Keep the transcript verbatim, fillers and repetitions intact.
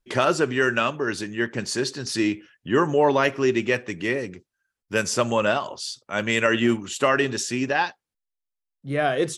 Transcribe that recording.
because of your numbers and your consistency, you're more likely to get the gig than someone else. I mean, are you starting to see that? Yeah, it's